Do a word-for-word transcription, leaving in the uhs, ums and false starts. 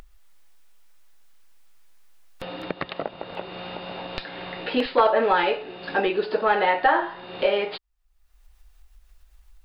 Peace, love, and light. A me gusta planeta. It's